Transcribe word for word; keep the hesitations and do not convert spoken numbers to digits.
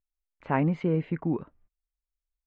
Tegneseriefigur